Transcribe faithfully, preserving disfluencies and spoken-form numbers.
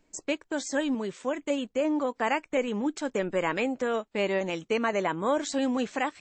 aspecto soy muy fuerte y tengo carácter y mucho temperamento, pero en el tema del amor soy muy frágil.